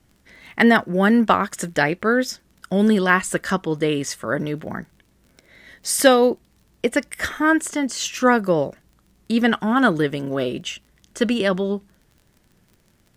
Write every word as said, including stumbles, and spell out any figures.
And that one box of diapers only lasts a couple days for a newborn. So it's a constant struggle, even on a living wage, to be able